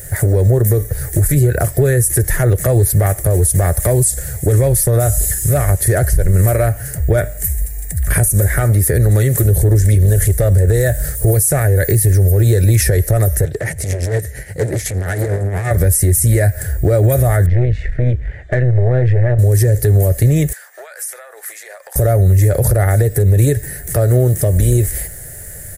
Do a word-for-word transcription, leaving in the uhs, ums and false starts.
هو مربك وفيه الأقواس تتحل قوس بعد قوس بعد قوس، والبوصلة ضاعت في أكثر من مرة. و حسب الحامدي فإنه ما يمكن الخروج به من الخطاب هذايا هو سعي رئيس الجمهورية لشيطنة الاحتجاجات الاجتماعية والمعارضة السياسية، ووضع الجيش في المواجهة مواجهة المواطنين، وإصراره في جهة أخرى ومن جهة أخرى على تمرير قانون تبييض